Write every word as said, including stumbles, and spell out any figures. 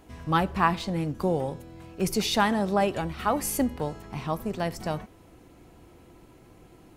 My passion and goal is to shine a light on how simple a healthy lifestyle